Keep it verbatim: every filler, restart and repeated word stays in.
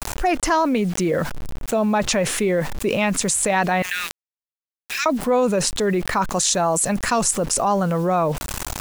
Pray tell me, dear, though much I fear, the answer sad I know. How grow the sturdy cockle shells and cowslips all in a row?